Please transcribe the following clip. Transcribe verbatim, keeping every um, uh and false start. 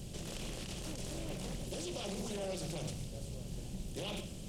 That's about who we are as a country. Yeah.